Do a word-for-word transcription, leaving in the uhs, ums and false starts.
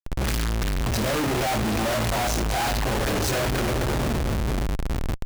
Today we have the Air Force Tactical Executive